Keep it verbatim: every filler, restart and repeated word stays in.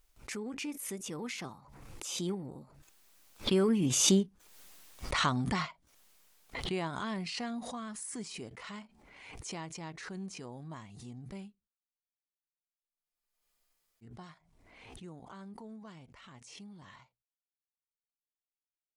竹枝词九首其五。刘禹锡，唐代。两岸山花似雪开，家家春酒满银杯。女伴，永安宫外踏青来。